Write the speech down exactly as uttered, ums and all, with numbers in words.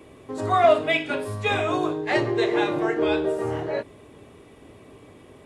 Squirrels make good stew, and they have for months.